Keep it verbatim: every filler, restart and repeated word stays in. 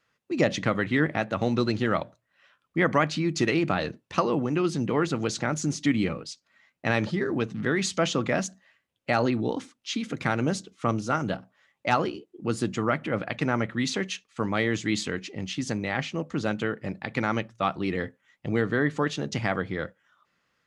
We got you covered here at the Home Building Hero. We are brought to you today by Pella Windows and Doors of Wisconsin Studios. And I'm here with very special guest, Allie Wolf, Chief Economist from Zonda. Allie was the Director of Economic Research for Myers Research, and she's a national presenter and economic thought leader. And we're very fortunate to have her here.